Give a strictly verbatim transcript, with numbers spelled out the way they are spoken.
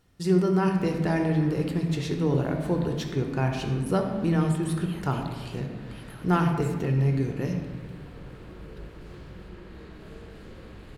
Yüzyılda nar defterlerinde ekmek çeşidi olarak fodla çıkıyor karşımıza. bin altı yüz kırk tarihli nar defterine göre